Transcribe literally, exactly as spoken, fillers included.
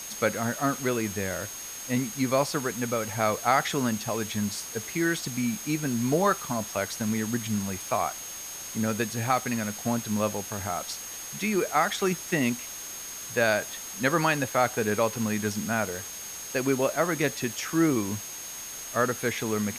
but aren't aren't really there. And you've also written about how actual intelligence appears to be even more complex than we originally thought. You know, that's happening on a quantum level, perhaps. Do you actually think that, never mind the fact that it ultimately doesn't matter, that we will ever get to true artificial or